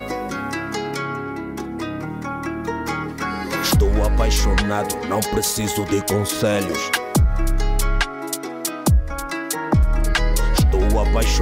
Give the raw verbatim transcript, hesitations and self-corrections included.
Estou apaixonado, não preciso de conselhos. Estou apaixonado.